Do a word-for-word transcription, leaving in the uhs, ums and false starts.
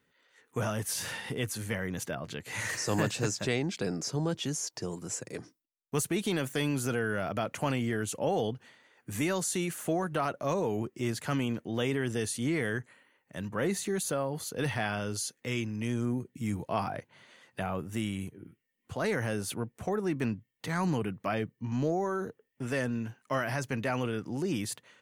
Well, it's it's very nostalgic. So much has changed, and so much is still the same. Well, speaking of things that are about twenty years old, V L C four point oh is coming later this year, and brace yourselves, it has a new U I. Now, the player has reportedly been downloaded by more than, or it has been downloaded at least